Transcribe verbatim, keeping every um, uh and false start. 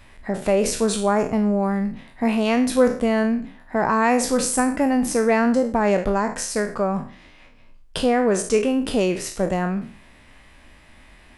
Her face was white and worn, her hands were thin, her eyes were sunken and surrounded by a black circle. Care was digging caves for them.